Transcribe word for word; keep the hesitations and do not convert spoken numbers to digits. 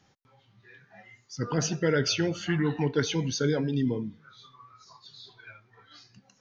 Sa principale action fut l'augmentation du salaire minimum.